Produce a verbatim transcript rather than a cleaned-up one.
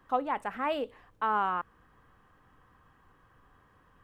เขาอยากจะให้